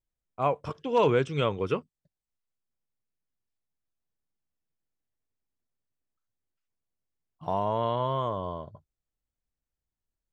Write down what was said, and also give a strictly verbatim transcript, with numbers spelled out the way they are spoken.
아, 각도가 왜 중요한 거죠? 아,